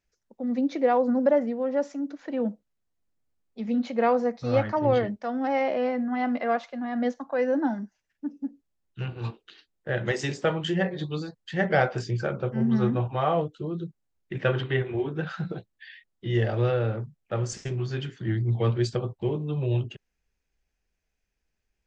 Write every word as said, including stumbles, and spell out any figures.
Com vinte graus no Brasil eu já sinto frio. E vinte graus aqui Ah, é calor. entendi. Então é, é- não é, a- eu acho que não é a mesma coisa, não. Uhum. É, mas eles estavam de, re- de blusa de regata, assim, sabe? Tava com blusa Uhum. normal, tudo. Ele tava de bermuda e ela tava sem blusa de frio. Enquanto isso, estava todo mundo